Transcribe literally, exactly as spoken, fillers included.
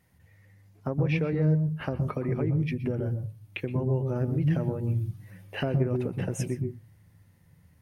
اما شاید همکاری‌هایی وجود دارد که ما واقعاً می‌توانیم تغییرات را تسریع